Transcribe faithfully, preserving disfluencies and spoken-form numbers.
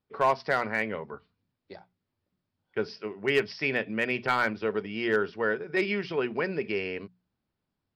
crosstown hangover. Yeah. Because we have seen it many times over the years where they usually win the game,